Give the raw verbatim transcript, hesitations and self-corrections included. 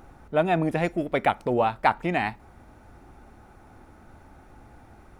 แล้วไงมึงจะให้กูไปกักตัวกักที่ไหน